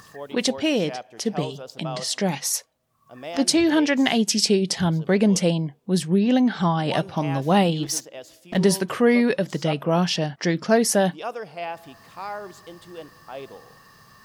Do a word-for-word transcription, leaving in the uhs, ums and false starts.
which appeared to be in distress. The two hundred eighty-two ton brigantine was reeling high upon the waves, and as the crew of the Dei Gratia drew closer, the other half he carves into an idol.